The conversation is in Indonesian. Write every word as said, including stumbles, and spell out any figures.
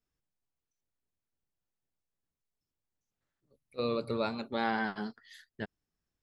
Betul, betul banget Bang.